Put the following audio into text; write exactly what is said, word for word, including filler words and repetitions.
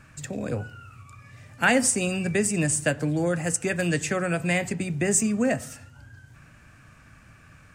toil. I have seen the busyness that the Lord has given the children of man to be busy with.